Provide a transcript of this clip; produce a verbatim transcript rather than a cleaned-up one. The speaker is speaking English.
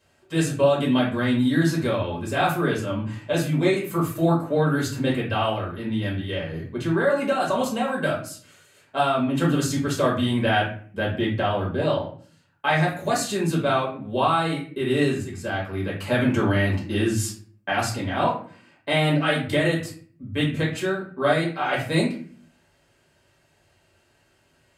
This bug in my brain years ago, this aphorism, as you wait for four quarters to make a dollar in the N B A, which it rarely does, almost never does, um, in terms of a superstar being that, that big dollar bill. I have questions about why it is exactly that Kevin Durant is asking out. And I get it big picture, right? I think.